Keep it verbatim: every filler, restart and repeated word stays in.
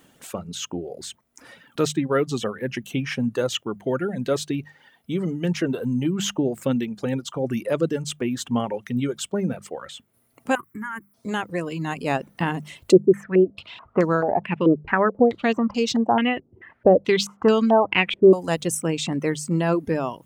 fund schools. Dusty Rhodes is our Education Desk reporter. And Dusty, you mentioned a new school funding plan. It's called the Evidence-Based Model. Can you explain that for us? Well, not not really, not yet. Uh, just this week, there were a couple of PowerPoint presentations on it, but there's still no actual legislation. There's no bill.